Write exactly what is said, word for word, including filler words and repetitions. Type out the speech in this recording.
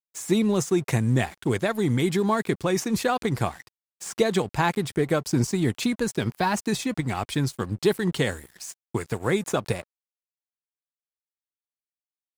Seamlessly connect with every major marketplace and shopping cart. Schedule package pickups and see your cheapest and fastest shipping options from different carriers with the rates up to